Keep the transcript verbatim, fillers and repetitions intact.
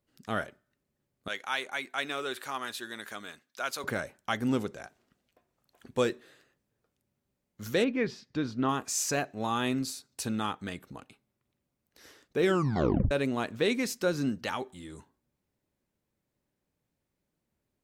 All right. Like, I, I, I know those comments are going to come in. That's okay. I can live with that. But Vegas does not set lines to not make money. They are setting line. Vegas doesn't doubt you.